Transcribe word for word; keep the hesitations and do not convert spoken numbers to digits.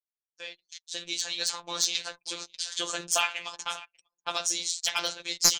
对，身体成一个长方形，就就很窄嘛，他他把自己夹得特别紧。